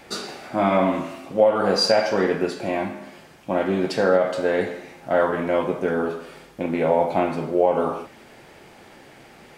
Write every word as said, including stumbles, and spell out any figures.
Um, water has saturated this pan. When I do the tear out today, I already know that there's going to be all kinds of water